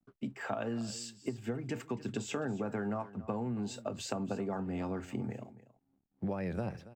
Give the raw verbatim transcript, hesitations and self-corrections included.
because it's very difficult to discern whether or not the bones of somebody are male or female. Why is that?